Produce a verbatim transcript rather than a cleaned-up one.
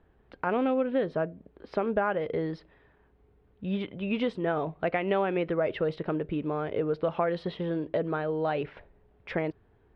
I don't know what it is. I something about it is you you just know. Like, I know I made the right choice to come to Piedmont. It was the hardest decision in my life. Trans